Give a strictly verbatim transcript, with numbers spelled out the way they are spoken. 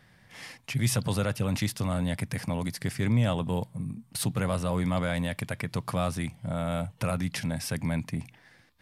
Či vy sa pozeráte len čisto na nejaké technologické firmy, alebo sú pre vás zaujímavé aj nejaké takéto kvázi uh, tradičné segmenty?